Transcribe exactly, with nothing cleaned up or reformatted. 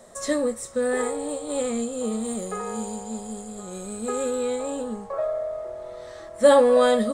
to explain. The one who